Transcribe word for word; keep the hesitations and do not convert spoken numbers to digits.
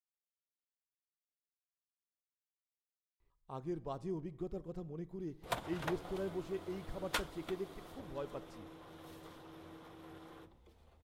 আগের বাজে অভিজ্ঞতার কথা মনে করে এই রেস্তোরাঁয় বসে এই খাবারটা চেখে দেখতে খুব ভয় পাচ্ছি।